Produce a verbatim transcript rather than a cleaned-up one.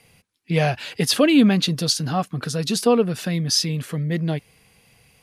Yeah, it's funny you mentioned Dustin Hoffman because I just thought of a famous scene from Midnight